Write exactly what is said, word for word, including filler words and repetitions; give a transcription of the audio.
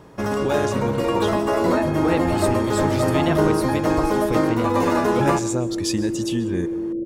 Ouais, c'est une autopromotion. Ouais, ouais, puis ils sont, ils sont juste vénères, quoi. Ils sont vénères parce qu'il faut être vénère. Ouais, c'est ça, parce que c'est une attitude. Et...